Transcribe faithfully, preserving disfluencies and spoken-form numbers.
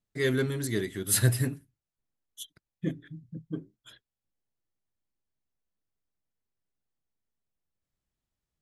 Evlenmemiz gerekiyordu zaten.